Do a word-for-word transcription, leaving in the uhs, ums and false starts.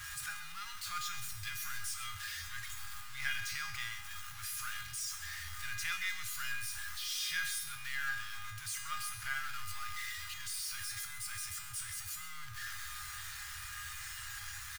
It's that little touch of difference of, like, we had a tailgate with friends. And a tailgate with friends shifts the narrative. It disrupts the pattern of, like, here's sexy food, sexy food, sexy food.